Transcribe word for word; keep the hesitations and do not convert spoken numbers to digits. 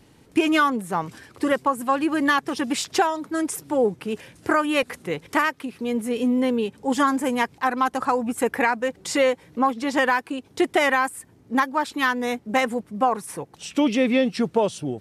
pieniądzom, które pozwoliły na to, żeby ściągnąć spółki, projekty takich między innymi urządzeń jak armatochaubice Kraby, czy moździerze Raki, czy teraz nagłaśniany B W P Borsuk. stu dziewięciu posłów